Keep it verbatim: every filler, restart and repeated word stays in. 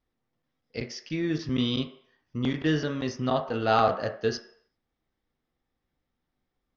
Excuse me, nudism is not allowed at this